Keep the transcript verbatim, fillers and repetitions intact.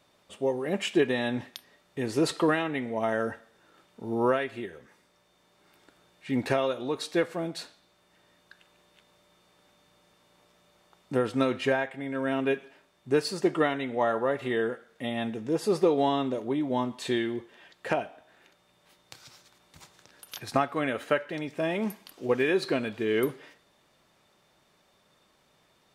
What we're interested in is this grounding wire right here. As you can tell, it looks different. There's no jacketing around it. This is the grounding wire right here, and this is the one that we want to cut. It's not going to affect anything. What it is going to do